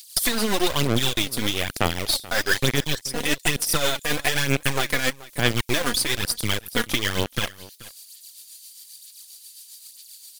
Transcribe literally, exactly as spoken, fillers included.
It feels a little unwieldy to me at times. I agree. Like it, it's, it, it's uh, and and, and, and like and I, I would never say this to my thirteen-year-old, but